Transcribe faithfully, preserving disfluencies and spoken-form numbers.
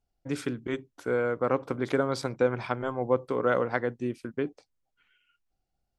دي في البيت، آه، جربت قبل كده مثلا تعمل حمام وبط وراق والحاجات دي في البيت؟